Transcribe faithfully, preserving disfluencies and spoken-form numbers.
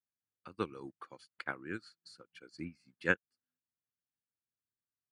Other low-cost carriers, such as easyJet.